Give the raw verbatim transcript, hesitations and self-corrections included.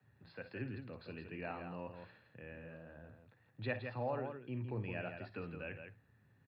sett ut också lite grann. Och, eh, Jets har imponerat i stunder.